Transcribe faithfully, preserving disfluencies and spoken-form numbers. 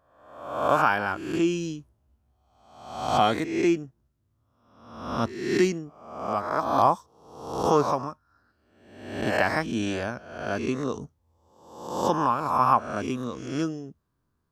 Có phải là khi ở cái tin tin và các đó thôi không á, thì chả khác gì á là tín ngưỡng. Không nói là khoa học là tín ngưỡng, nhưng